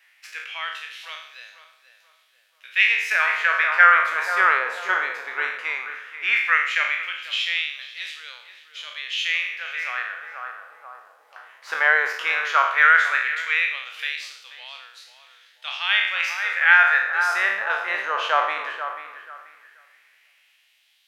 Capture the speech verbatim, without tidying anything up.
departed from them. The thing itself shall be carried to Assyria as tribute to the great king. Ephraim shall be put to shame, and Israel shall be ashamed of his idol. Samaria's king shall perish like a twig on the face of the waters. The high places of Aven, the sin of Israel shall be